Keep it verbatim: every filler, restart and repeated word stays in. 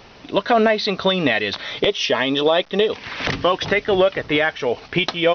Look how nice and clean that is. It shines like new. Folks, take a look at the actual P T O